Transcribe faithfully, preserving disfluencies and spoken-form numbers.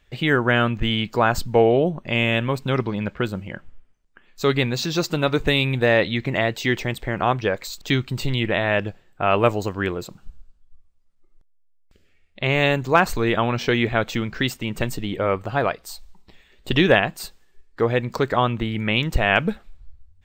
here around the glass bowl and most notably in the prism here. So again, this is just another thing that you can add to your transparent objects to continue to add uh, levels of realism. And lastly, I want to show you how to increase the intensity of the highlights. To do that, go ahead and click on the main tab,